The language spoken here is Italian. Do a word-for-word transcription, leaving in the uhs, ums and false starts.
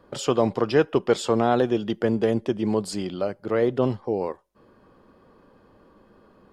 Perso da un progetto personale del dipendente di Mozilla, Graydon Hoare.